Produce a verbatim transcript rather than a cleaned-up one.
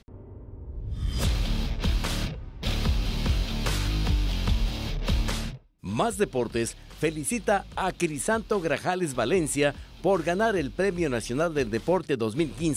Más Deportes felicita a Crisanto Grajales Valencia por ganar el Premio Nacional del Deporte dos mil quince